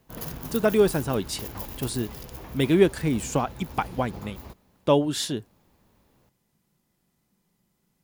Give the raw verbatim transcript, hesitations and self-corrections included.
这在六月三十号以前哦，就是每个月可以刷一百万以内，都是